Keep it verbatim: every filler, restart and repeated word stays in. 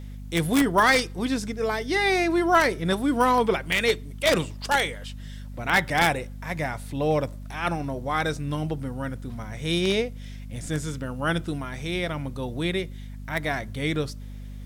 if we right, we just get to like, yay, we right. And if we wrong, be like, man, they Gators were trash. But I got it. I got Florida. I don't know why this number been running through my head. And since it's been running through my head, I'm going to go with it. I got Gators